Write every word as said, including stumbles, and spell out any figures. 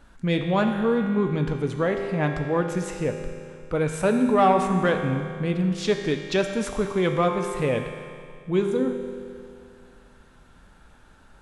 made one hurried movement of his right hand towards his hip, but a sudden growl from Breton made him shift it just as quickly above his head. Whither?